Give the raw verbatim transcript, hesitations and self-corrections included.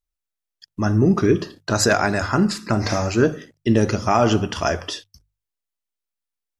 Man munkelt, dass er eine Hanfplantage in der Garage betreibt.